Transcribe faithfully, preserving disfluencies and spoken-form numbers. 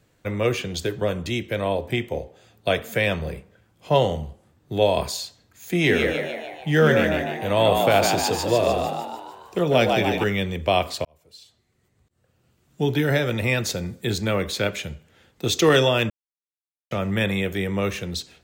Emotions that run deep in all people, like family, home, loss, fear, fear yearning, yearning, and all, all facets, facets of love, love. They're likely to bring in the box office. Well, Dear Evan Hansen is no exception. The storyline on many of the emotions